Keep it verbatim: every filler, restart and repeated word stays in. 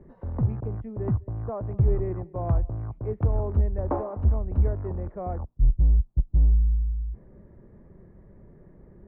We can do this, thoughts and good hidden bars. It's all in the dust from the earth and the cars.